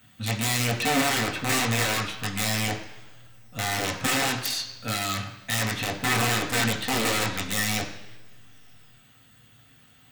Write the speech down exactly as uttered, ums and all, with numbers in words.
Zagania, two hundred twelve yards per game. Uh, opponents uh, averaging four hundred thirty-two yards a game.